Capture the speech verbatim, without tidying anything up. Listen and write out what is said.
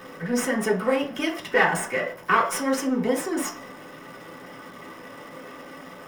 who sends a great gift basket, outsourcing business